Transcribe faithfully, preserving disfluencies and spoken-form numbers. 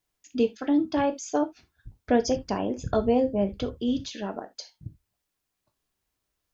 different types of projectiles available to each robot.